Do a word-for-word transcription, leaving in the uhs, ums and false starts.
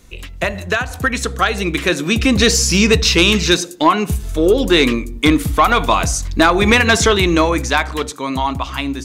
And that's pretty surprising because we can just see the change just unfolding in front of us. Now, we may not necessarily know exactly what's going on behind the